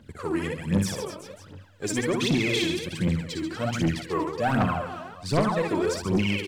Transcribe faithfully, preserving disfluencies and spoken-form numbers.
the Korean Peninsula. As negotiations between the two countries broke down, Tsar Nicholas believed